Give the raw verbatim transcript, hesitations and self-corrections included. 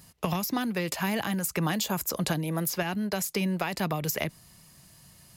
Rossmann will Teil eines Gemeinschaftsunternehmens werden, das den Weiterbau des Elb